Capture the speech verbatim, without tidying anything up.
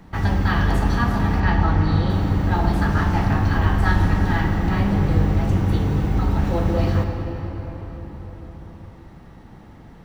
ต่างๆและสภาพสถานการณ์ตอนนี้เราไม่สามารถแบกรับภาระจ้างพนักงานได้เหมือนเดิมได้จริงๆต้องขอโทษด้วยค่ะ